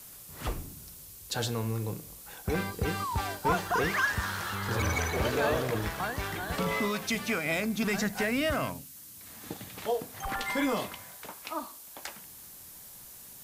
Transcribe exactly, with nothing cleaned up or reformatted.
자신 없는 건 에? 에? 에? 에? 우쭈쭈 엔주 되셨잖아요. 어? 혜린아. 어.